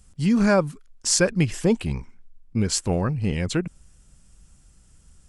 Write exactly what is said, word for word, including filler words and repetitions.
"You have set me thinking, Miss Thorne," he answered.